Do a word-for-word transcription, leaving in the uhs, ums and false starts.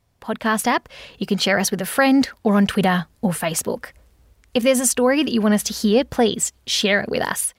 podcast app. You can share us with a friend or on Twitter or Facebook. If there's a story that you want us to hear, please share it with us.